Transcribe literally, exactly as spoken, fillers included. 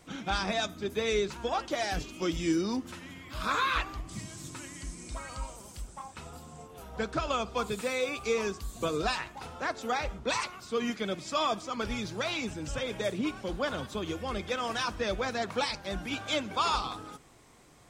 I have today's forecast for you. Hot. The color for today is black. That's right, black. So you can absorb some of these rays and save that heat for winter. So you want to get on out there, wear that black, and be involved.